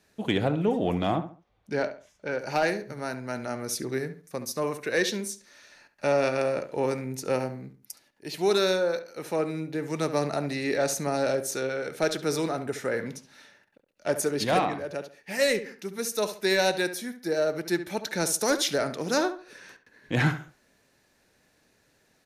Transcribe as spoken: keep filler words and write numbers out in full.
Juri, hallo, na? Ja, äh, hi, mein, mein Name ist Juri von Snowwolf Creations äh, und ähm, ich wurde von dem wunderbaren Andi erstmal als äh, falsche Person angeframed, als er mich ja. kennengelernt hat. Hey, du bist doch der, der Typ, der mit dem Podcast Deutsch lernt, oder? Ja.